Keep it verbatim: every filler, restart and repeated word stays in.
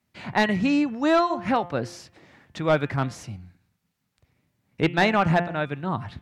And He will help us to overcome sin. It may not happen overnight,